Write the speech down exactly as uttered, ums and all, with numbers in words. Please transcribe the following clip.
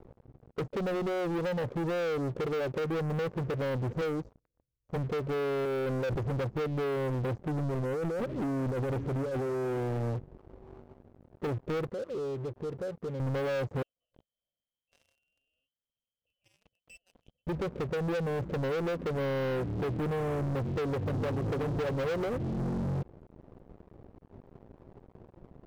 Este modelo hubiera nacido el purgatorio en mil novecientos noventa y seis, junto con la presentación del restyling del modelo y la carrocería de tres puertas, eh, dos puertas con nuevas que cambian en este modelo, como que tiene un estilo central diferente al modelo.